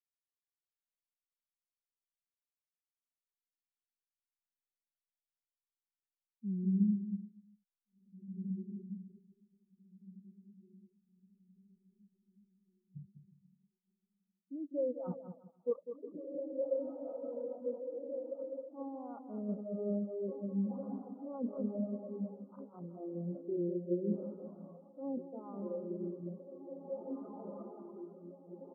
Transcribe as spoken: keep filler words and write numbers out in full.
อืม ไม่เคยค่ะ ถ้า เอ่อ ถ้าจะอ่านหนังสือ ก็จะ